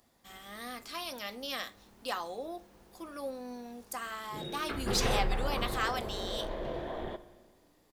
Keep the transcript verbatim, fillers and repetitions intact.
อ่าถ้าอย่างนั้นเนี่ยเดี๋ยวคุณลุงจะได้วีลแชร์ไปด้วยนะคะวันนี้